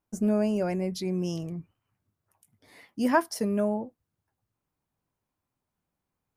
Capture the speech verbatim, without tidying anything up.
does knowing your energy mean? You have to know